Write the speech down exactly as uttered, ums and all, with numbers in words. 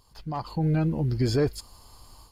Verordnungen und Gesetze